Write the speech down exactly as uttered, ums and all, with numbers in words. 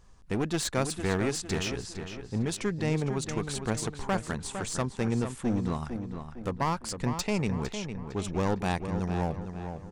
They would discuss various dishes, and Mister Damon was to express a preference for something in the food line, the box containing which was well back in the roll.